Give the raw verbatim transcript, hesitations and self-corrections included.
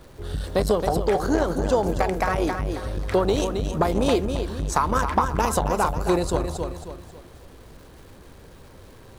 ในส่วนของตัวเครื่องคุณผู้ชมกรรไกรตัวนี้ใบมีดสามารถปะได้สองระดับคือในส่วน